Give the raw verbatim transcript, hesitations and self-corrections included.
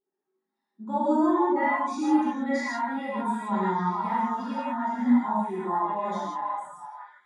گاورو در گوشه جنوب شرقی بوتسوانا، گلوی مردم آفریقا باز شده است.